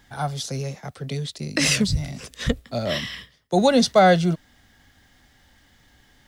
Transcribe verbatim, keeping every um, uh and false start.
Obviously, I produced it. You know what I'm saying? um, but what inspired you?